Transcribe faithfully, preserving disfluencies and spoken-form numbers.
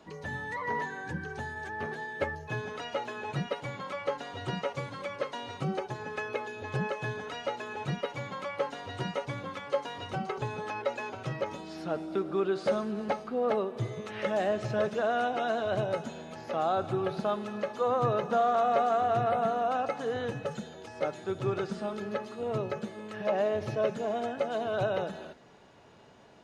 सतगुर समको है सगा, साधु समको दात। सतगुर समको है सगा,